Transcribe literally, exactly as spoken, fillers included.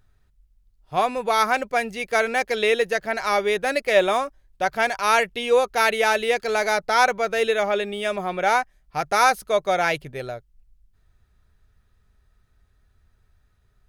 हम वाहन पंजीकरणक लेल जखन आवेदन कयलहुँ तखन आरटीओ कार्यालयक लगातार बदलि रहल नियम हमरा हताश कऽ कऽ राखि देलक।